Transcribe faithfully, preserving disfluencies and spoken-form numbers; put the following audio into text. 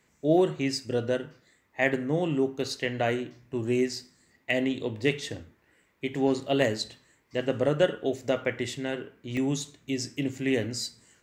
or his brother had no locus standi to raise any objection. It was alleged that the brother of the petitioner used his influence